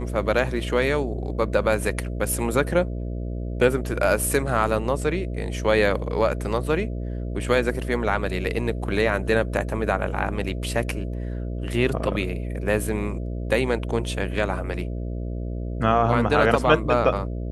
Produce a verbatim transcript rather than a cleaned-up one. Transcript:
فبريح لي شوية وببدأ بقى أذاكر. بس المذاكرة لازم تقسمها على النظري، يعني شوية وقت نظري وشوية أذاكر فيهم العملي، لأن الكلية عندنا بتعتمد على العملي بشكل غير اه طبيعي. لازم دايما تكون شغال عملي. آه، اهم وعندنا حاجه انا طبعا سمعت ان انت بقى